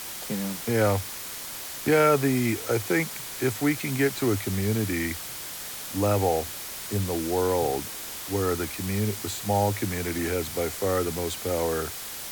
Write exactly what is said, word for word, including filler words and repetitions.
You know? Yeah. Yeah, the I think if we can get to a community level in the world where the community, the small community has by far the most power